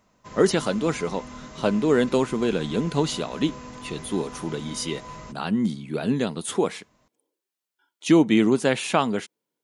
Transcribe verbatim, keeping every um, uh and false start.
而且很多时候，很多人都是为了蝇头小利，却做出了一些难以原谅的错事。就比如在上个